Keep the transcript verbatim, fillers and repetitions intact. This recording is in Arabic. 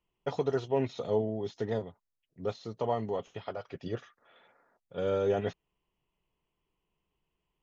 تاخد ريسبونس او استجابه. بس طبعا بيبقى في حالات كتير، آه، يعني